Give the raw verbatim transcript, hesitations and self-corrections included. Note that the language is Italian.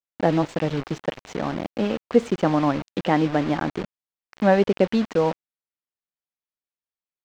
la nostra registrazione. E questi siamo noi, i cani bagnati. Come avete capito,